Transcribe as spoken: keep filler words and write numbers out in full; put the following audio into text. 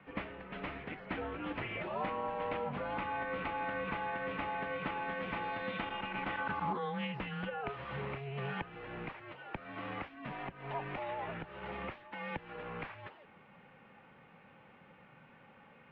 It's gonna be alright. As long as you love me. Oh, oh.